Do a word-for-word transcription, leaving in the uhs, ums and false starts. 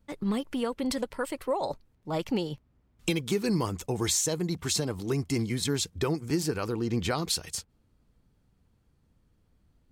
that might be open to the perfect role, like me. In a given month, over seventy percent of LinkedIn users don't visit other leading job sites.